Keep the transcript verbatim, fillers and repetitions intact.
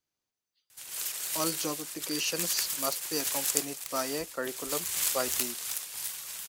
All job applications must be accompanied by a curriculum vitae.